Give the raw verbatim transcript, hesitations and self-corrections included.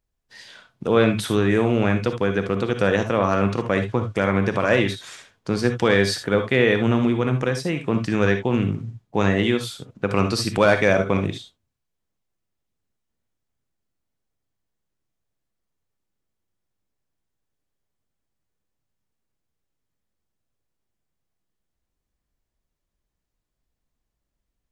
o en su debido momento, pues de pronto que te vayas a trabajar en otro país, pues claramente para ellos. Entonces, pues creo que es una muy buena empresa y continuaré con, con ellos, de pronto si pueda quedar con ellos.